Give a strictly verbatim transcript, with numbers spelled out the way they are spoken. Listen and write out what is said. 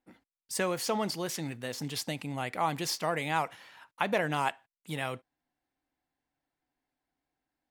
So if someone's listening to this and just thinking like, oh, I'm just starting out, I better not, you know,